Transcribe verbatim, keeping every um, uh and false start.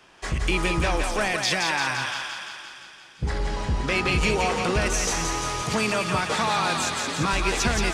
Even though fragile, baby, you are blessed. Queen of my cards, my eternity.